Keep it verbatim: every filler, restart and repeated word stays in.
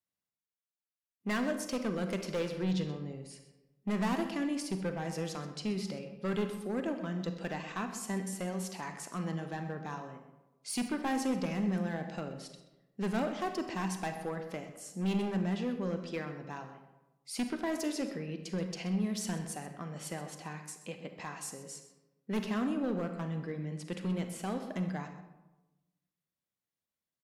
Now let's take a look at today's regional news. Nevada County Supervisors on Tuesday voted four to one to put a half-cent sales tax on the November ballot. Supervisor Dan Miller opposed. The vote had to pass by four-fifths, meaning the measure will appear on the ballot. Supervisors agreed to a ten-year sunset on the sales tax if it passes. The county will work on agreements between itself and Grappa